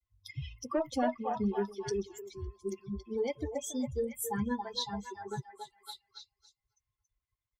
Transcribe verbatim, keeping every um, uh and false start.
Какого человека можно видеть в индустрии? Но это по сей день самая большая фигура.